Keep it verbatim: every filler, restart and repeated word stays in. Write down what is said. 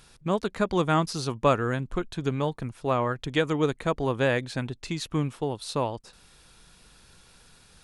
Melt a couple of ounces of butter and put to the milk and flour together with a couple of eggs and a teaspoonful of salt.